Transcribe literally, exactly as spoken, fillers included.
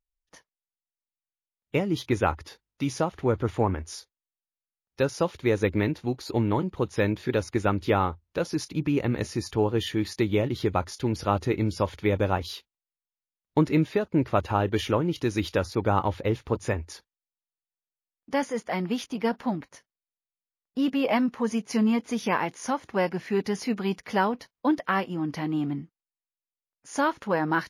Ehrlich gesagt, die Software-Performance. Das Software-Segment wuchs um neun Prozent für das Gesamtjahr, das ist I B M's historisch höchste jährliche Wachstumsrate im Softwarebereich. Und im vierten Quartal beschleunigte sich das sogar auf elf Prozent. Das ist ein wichtiger Punkt. I B M positioniert sich ja als softwaregeführtes Hybrid-Cloud- und A I-Unternehmen. Software macht